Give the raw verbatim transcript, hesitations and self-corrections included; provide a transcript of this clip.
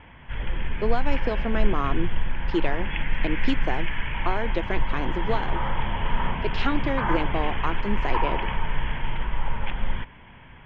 The love I feel for my mom, Peter, and pizza are different kinds of love. The counterexample often cited